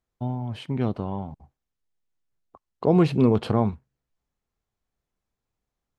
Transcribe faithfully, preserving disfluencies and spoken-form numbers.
아, 신기하다. 껌을 씹는 것처럼.